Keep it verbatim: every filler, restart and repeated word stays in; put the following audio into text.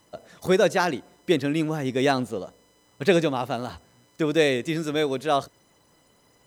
回到家里变成另外一个样子了，这个就麻烦了，对不对？弟兄姊妹，我知道